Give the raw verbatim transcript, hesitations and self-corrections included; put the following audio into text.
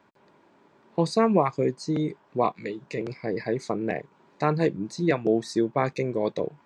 學生話佢知畫眉徑係喺粉嶺，但係唔知有無小巴經嗰度